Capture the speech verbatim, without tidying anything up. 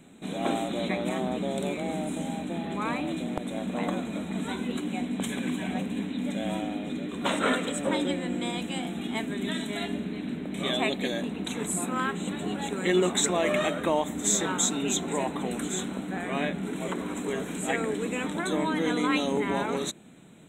gigantic ears. Why? Well, because I'm vegan. I like to eat them. So it's kind of a mega evolution. Yeah, look at it. Slash it looks like a goth Simpsons rock horse, right? With, so like, we're going to put on really a light now.